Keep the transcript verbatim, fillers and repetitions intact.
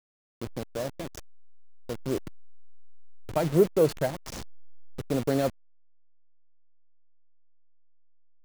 If I group those tracks, it's going to bring up